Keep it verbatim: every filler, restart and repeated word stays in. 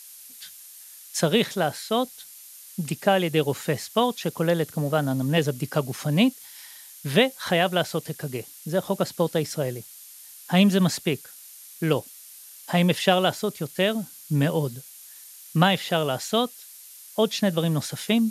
צריך לעשות בדיקה על ידי רופא ספורט, שכוללת כמובן אנמנזה, בדיקה גופנית, וחייב לעשות אק"ג. זה חוק הספורט הישראלי. האם זה מספיק? לא. האם אפשר לעשות יותר? מאוד. מה אפשר לעשות? עוד שני דברים נוספים.